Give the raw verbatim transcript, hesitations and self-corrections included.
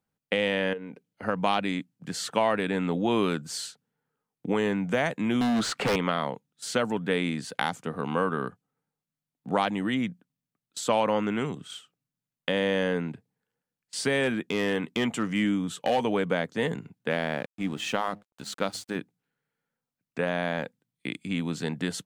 and her body discarded in the woods. When that news came out several days after her murder, Rodney Reed saw it on the news and said in interviews all the way back then that he was shocked, disgusted, that he was in disbelief.